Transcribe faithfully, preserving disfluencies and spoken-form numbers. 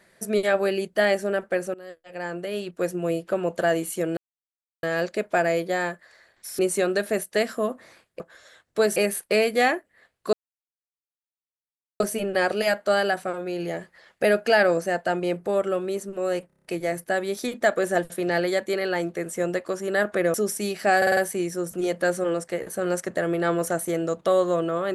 Mi abuelita es una persona grande y pues muy como tradicional, que para ella su misión de festejo, pues es ella cocinarle a toda la familia. Pero claro, o sea, también por lo mismo de que ya está viejita, pues al final ella tiene la intención de cocinar, pero sus hijas y sus nietas son los que son las que terminamos haciendo todo, ¿no?